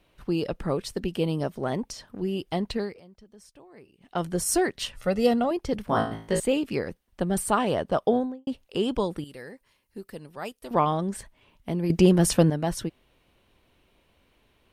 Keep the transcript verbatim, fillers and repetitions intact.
we approach the beginning of Lent, we enter into the story of the search for the Anointed One, the Savior, the Messiah, the only able leader who can right the wrongs and redeem us from the mess we